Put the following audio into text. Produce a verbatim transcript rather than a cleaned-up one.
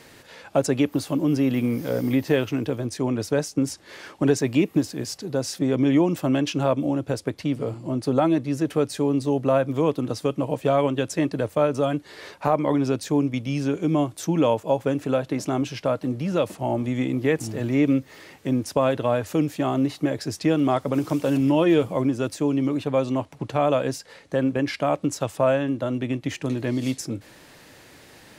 als Ergebnis von unseligen äh, militärischen Interventionen des Westens. Und das Ergebnis ist, dass wir Millionen von Menschen haben ohne Perspektive. Und solange die Situation so bleiben wird, und das wird noch auf Jahre und Jahrzehnte der Fall sein, haben Organisationen wie diese immer Zulauf, auch wenn vielleicht der Islamische Staat in dieser Form, wie wir ihn jetzt mhm. erleben, in zwei, drei, fünf Jahren nicht mehr existieren mag. Aber dann kommt eine neue Organisation, die möglicherweise noch brutaler ist. Denn wenn Staaten zerfallen, dann beginnt die Stunde der Milizen.